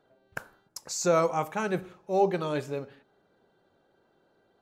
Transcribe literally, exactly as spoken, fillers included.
So I've kind of organised them